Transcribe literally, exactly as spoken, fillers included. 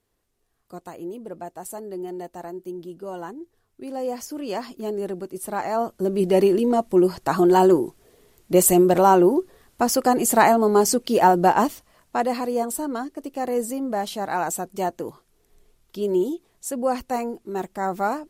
Kota ini berbatasan dengan dataran tinggi Golan, wilayah Suriah yang direbut Israel lebih dari lima puluh tahun lalu. Desember lalu, pasukan Israel memasuki Al-Ba'ath pada hari yang sama ketika rezim Bashar al-Assad jatuh. Kini, sebuah tank Merkava